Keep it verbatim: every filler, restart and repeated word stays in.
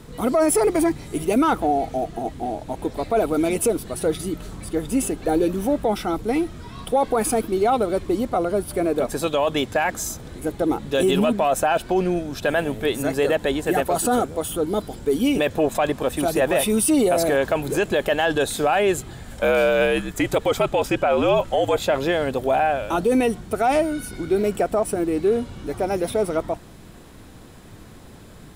On n'a pas nécessairement besoin. Évidemment qu'on ne coupera pas la voie maritime, c'est pas ça que je dis. Ce que je dis, c'est que dans le nouveau pont Champlain, trois virgule cinq milliards devraient être payés par le reste du Canada. C'est ça, d'avoir des taxes, Exactement. De, des nous, droits de passage pour nous, justement, nous, nous aider à payer cette infrastructure. En passant, pas seulement pour payer. Mais pour faire des profits faire aussi des avec. Profits aussi, Parce euh, que, comme vous dites, le canal de Suez, euh, tu n'as pas le choix de passer par là, on va te charger un droit. Euh... En deux mille treize ou deux mille quatorze, c'est un des deux, le canal de Suez rapporte